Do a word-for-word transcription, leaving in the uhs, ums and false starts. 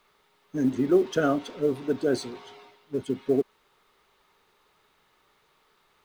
And he looked out over the desert that had brought